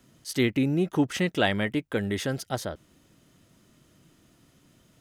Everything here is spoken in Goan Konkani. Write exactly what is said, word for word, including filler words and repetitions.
स्टेटींनी खुबशे क्लायमॅटीक कंडिशन्स आसात.